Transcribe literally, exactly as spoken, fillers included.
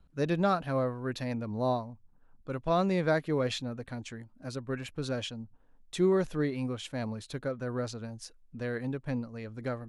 They did not, however, retain them long, but upon the evacuation of the country as a British possession, two or three English families took up their residence there independently of the government.